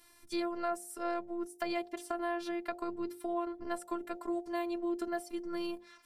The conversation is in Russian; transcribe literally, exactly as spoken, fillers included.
где у нас будут стоять персонажи, какой будет фон, насколько крупно они будут у нас видны.